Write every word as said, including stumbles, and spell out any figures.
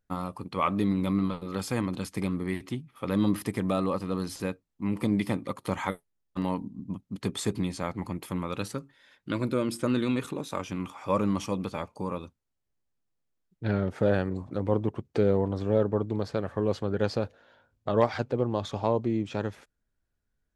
آه كنت بعدي من جنب المدرسة، هي مدرستي جنب بيتي، فدايما بفتكر بقى الوقت ده بالذات. ممكن دي كانت أكتر حاجة أنا بتبسطني ساعة ما كنت في المدرسة، إن أنا كنت بقى مستني اليوم يخلص عشان حوار النشاط بتاع الكورة ده. آه، فاهم. انا برضو كنت وانا صغير برضو مثلا اخلص مدرسة، اروح اتقابل مع صحابي، مش عارف